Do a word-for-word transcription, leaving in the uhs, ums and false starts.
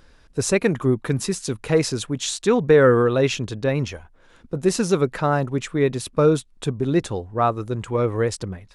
The second group consists of cases which still bear a relation to danger, but this is of a kind which we are disposed to belittle rather than to overestimate.